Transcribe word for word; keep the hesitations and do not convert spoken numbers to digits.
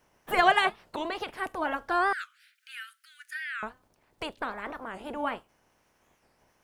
เสียว่าอะไรกูไม่คิดค่าตัวแล้วก็เดี๋ยวกูจะติดต่อร้านดอกไม้ให้ด้วย